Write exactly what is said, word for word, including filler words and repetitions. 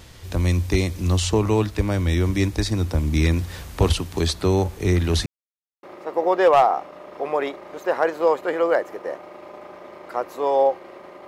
no solo el tema de medio ambiente, sino también, por supuesto, eh, los... ここでは重り、そして針を一広ぐらいつけて、カツオ